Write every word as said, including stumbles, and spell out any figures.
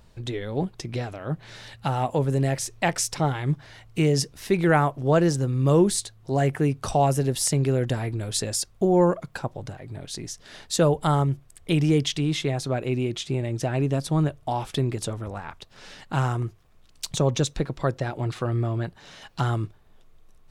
do together uh, over the next X time is figure out what is the most likely causative singular diagnosis or a couple diagnoses. So um, A D H D, she asked about A D H D and anxiety. That's one that often gets overlapped. Um, so I'll just pick apart that one for a moment. Um,